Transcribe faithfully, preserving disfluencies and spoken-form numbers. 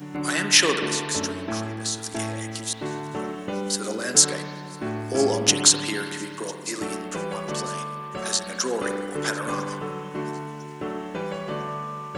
I am sure there is extreme clearness of the air gives to the landscape. All objects appear to be brought nearly in from one plane, as in a drawing or panorama.